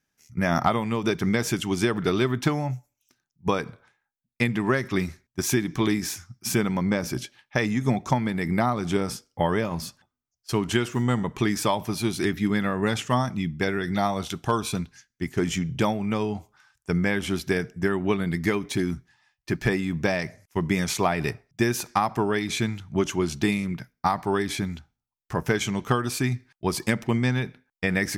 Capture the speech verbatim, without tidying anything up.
Now, I don't know that the message was ever delivered to him, but indirectly, the city police sent him a message. Hey, you're going to come and acknowledge us or else. So just remember, police officers, if you enter a restaurant, you better acknowledge the person because you don't know the measures that they're willing to go to to pay you back for being slighted. This operation, which was deemed Operation Professional Courtesy, was implemented and executed